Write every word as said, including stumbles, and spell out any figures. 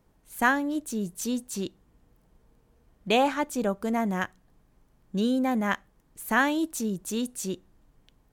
さんいちいちいち ゼロはちろくなな にーなな さんいちいちいち